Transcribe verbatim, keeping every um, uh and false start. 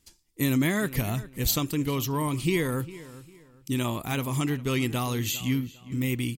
In America, in America if something goes wrong here, you know, out of one hundred billion dollars, you maybe